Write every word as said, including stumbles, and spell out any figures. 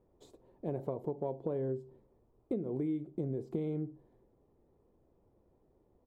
N F L football players in the league in this game.